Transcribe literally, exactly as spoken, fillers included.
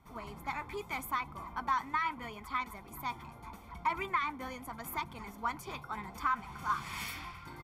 waves that repeat their cycle about nine billion times every second. Every nine billionths of a second is one tick on an atomic clock.